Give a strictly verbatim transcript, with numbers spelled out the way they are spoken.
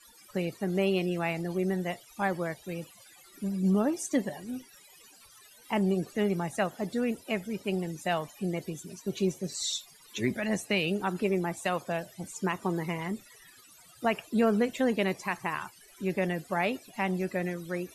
clear for me anyway, and the women that I work with, most of them, and including myself, are doing everything themselves in their business, which is the stupidest thing. I'm giving myself a, a smack on the hand. Like, you're literally going to tap out. You're going to break and you're going to reach